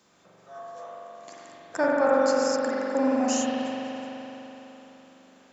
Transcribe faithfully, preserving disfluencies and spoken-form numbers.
как бороться с грибком в машине